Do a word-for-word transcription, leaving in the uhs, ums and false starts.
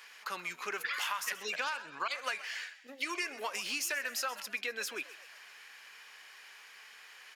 you could have possibly gotten, right? Like, you didn't want, he said it himself to begin this week.